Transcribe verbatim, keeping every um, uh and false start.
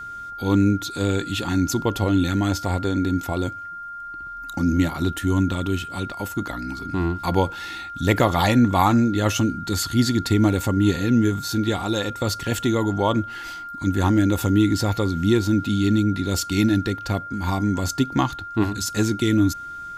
und äh, ich einen super tollen Lehrmeister hatte in dem Falle und mir alle Türen dadurch halt aufgegangen sind. Mhm. Aber Leckereien waren ja schon das riesige Thema der Familie Elm. Wir sind ja alle etwas kräftiger geworden und wir haben ja in der Familie gesagt, also wir sind diejenigen, die das Gen entdeckt haben, was dick macht, mhm. das Essegen. Und